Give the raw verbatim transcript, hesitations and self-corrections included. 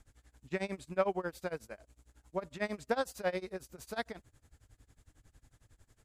James nowhere says that. What James does say is the second